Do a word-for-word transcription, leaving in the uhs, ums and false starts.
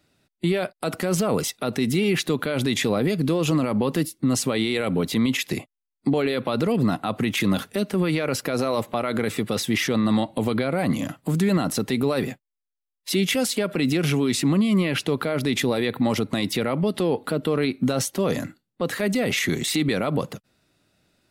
Я отказалась от идеи, что каждый человек должен работать на своей работе мечты. Более подробно о причинах этого я рассказала в параграфе, посвященному выгоранию, в двенадцатой главе. Сейчас я придерживаюсь мнения, что каждый человек может найти работу, которой достоин, подходящую себе работу.